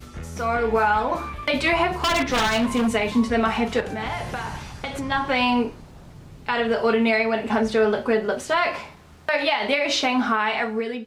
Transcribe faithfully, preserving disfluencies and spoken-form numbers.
so well. They do have quite a drying sensation to them, I have to admit, but it's nothing out of the ordinary when it comes to a liquid lipstick. So yeah, there is Shanghai, a really